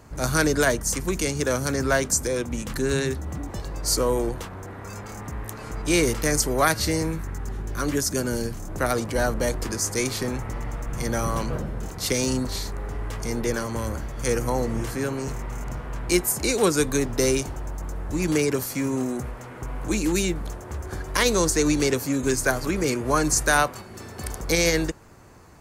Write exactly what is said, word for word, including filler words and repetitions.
a hundred likes. If we can hit a hundred likes, that'll be good. So yeah, thanks for watching. I'm just gonna probably drive back to the station and um change, and then I'm gonna head home. You feel me? It's it was a good day. We made a few. We we. I ain't gonna say we made a few good stops. We made one stop, and